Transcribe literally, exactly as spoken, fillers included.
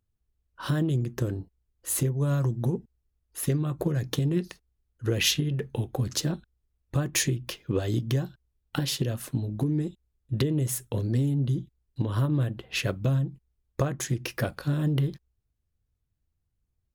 Hannington Ssebwarugo, Ssemakula Kenneth, Rashid Okocha, Patrick Bayiga, Ashraf Mugume, Dennis Omendi, Muhammad Shaban, Patrick Kakande,